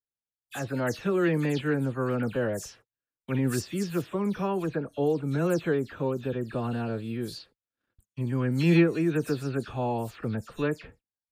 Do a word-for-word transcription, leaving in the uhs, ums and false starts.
as an artillery major in the Verona barracks when he received a phone call with an old military code that had gone out of use. He knew immediately that this was a call from a clique